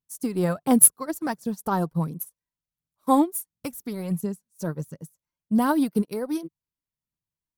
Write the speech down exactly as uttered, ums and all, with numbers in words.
studio and score some extra style points. Homes, experiences, services. Now you can Airbnb